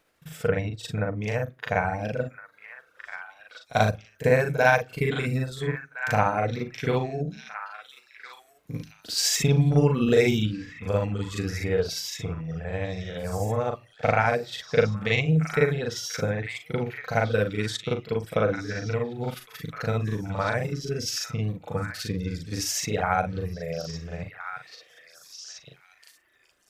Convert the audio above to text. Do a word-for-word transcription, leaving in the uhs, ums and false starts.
frente na minha cara até dar aquele resultado que eu simulei, vamos dizer assim, né? É uma prática bem interessante que eu, cada vez que eu estou fazendo, eu vou ficando mais assim, como se diz, viciado nela, né?